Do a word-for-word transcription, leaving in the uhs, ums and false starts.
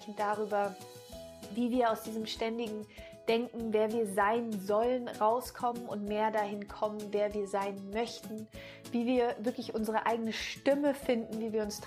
darüber, wie wir aus diesem ständigen Denken, wer wir sein sollen, rauskommen und mehr dahin kommen, wer wir sein möchten, wie wir wirklich unsere eigene Stimme finden, wie wir uns